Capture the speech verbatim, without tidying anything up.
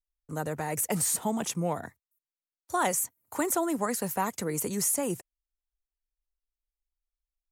leather bags, and so much more. Plus, Quince only works with factories that use safe